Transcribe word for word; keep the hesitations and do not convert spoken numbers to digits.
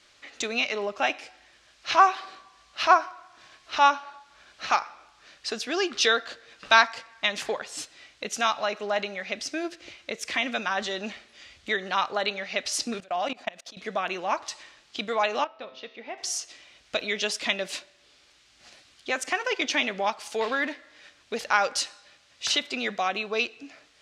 doing it, it'll look like ha, ha, ha, ha. So it's really jerk back and forth. It's not like letting your hips move. It's kind of imagine you're not letting your hips move at all. You kind of keep your body locked. Keep your body locked, don't shift your hips, but you're just kind of, yeah, it's kind of like you're trying to walk forward without shifting your body weight